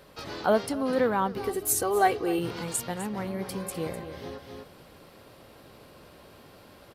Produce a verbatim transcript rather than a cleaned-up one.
I love to move it around because it's so lightweight, and I spend my morning routines here.